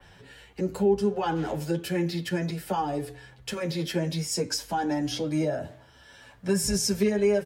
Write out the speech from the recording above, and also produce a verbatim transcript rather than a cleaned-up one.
in quarter one of the twenty twenty-five twenty twenty-six financial year. This is severely